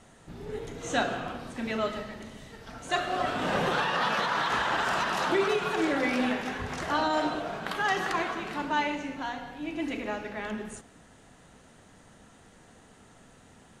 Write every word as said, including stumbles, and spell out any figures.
So, it's gonna be a little different. Step one. We need some uranium. Um, it's not as hard to come by as you thought. You can dig it out of the ground. It's